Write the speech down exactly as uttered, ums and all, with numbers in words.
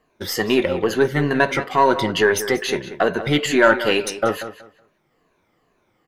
of Ceneda was within the metropolitan jurisdiction of the Patriarchate of